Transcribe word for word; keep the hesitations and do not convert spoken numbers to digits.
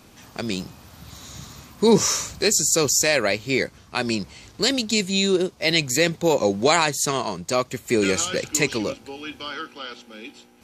I mean, whew, this is so sad right here. I mean, let me give you an example of what I saw on Doctor Phil yesterday. Take a look. Bullied by her classmates.